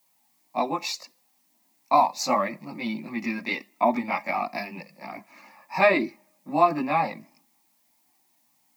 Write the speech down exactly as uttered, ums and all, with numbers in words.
I watched... Oh, sorry, let me let me do the bit. I'll be Macca, and, you know, hey, why the name?